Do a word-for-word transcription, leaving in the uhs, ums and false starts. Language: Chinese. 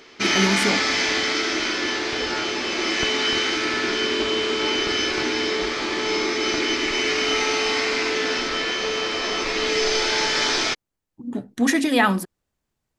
太优秀。不不是这个样子。